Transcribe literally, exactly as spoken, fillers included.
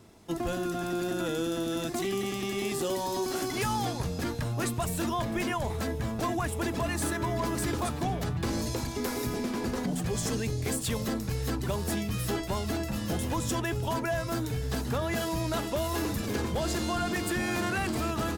Petits oignons, ouais je passe ce grand pignon. Ouais ouais je me dis pas laisser mon alors c'est pas con. On se pose sur des questions quand il faut pas. On se pose sur des problèmes quand y en a pas. Moi j'ai pas l'habitude d'être heureux.